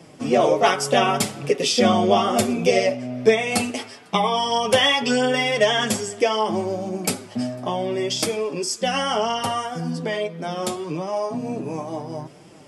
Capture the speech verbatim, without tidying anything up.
Yo, rockstar, get the show on, get paid. All that glitters is gone. Only shooting stars break the mold.